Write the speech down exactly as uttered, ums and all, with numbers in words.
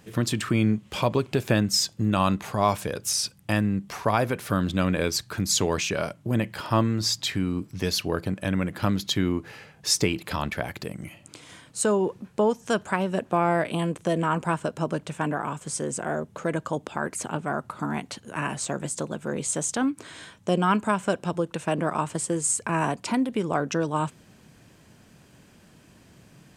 difference between public defense nonprofits and private firms known as consortia when it comes to this work and, and when it comes to state contracting? So both the private bar and the nonprofit public defender offices are critical parts of our current uh, service delivery system. The nonprofit public defender offices uh, tend to be larger law